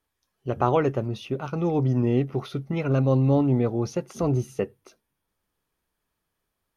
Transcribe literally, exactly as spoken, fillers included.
La parole est à Monsieur Arnaud Robinet, pour soutenir l'amendement numéro sept cent dix-sept.